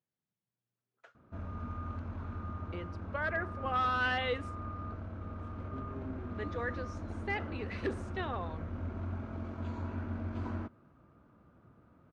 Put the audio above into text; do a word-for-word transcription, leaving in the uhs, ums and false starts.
It's butterflies. The Georges sent me this stone.